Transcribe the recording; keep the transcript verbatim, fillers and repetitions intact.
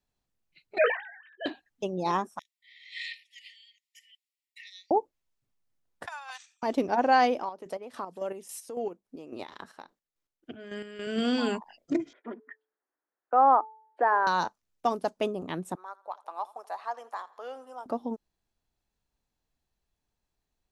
อย่างเงี้ยค่ะ หมายถึงอะไร อ๋อ จิตใจที่ขาวบริสุทธิ์ อย่างเงี้ยค่ะ อืม ก็จะ ตองจะเป็นอย่างงั้นเสียมากกว่า ตองก็คงจะ ถ้าลืมตาปึ้ง ขึ้นมาก็คง